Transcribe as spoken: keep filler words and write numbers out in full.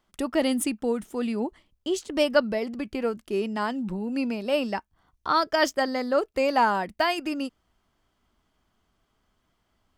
Cryptocurrency portfolio ಇಷ್ಟ್ ಬೇಗ ಬೆಳ್ದ್‌ಬಿಟಿರೋದ್ಕೆ ನಾನ್ ಭೂಮಿ ಮೇಲೇ ಇಲ್ಲ, ಆಕಾಶ್ದಲ್ಲೆಲ್ಲೋ ತೇಲಾಡ್ತಾ ಇದೀನಿ.